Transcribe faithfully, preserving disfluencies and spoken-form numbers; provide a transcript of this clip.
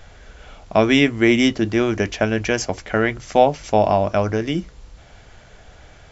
are we ready to deal with the challenges of caring for for our elderly